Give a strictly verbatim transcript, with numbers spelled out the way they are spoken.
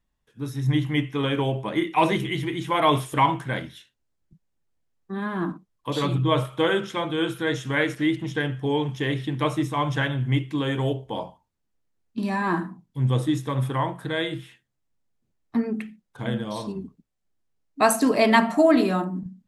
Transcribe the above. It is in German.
Das ist nicht Mitteleuropa. Ich, also ich, ich, ich war aus Frankreich. Ah, Oder also du okay. hast Deutschland, Österreich, Schweiz, Liechtenstein, Polen, Tschechien. Das ist anscheinend Mitteleuropa. Ja, Und was ist dann Frankreich? und Keine okay. Ahnung. Warst du äh, Napoleon?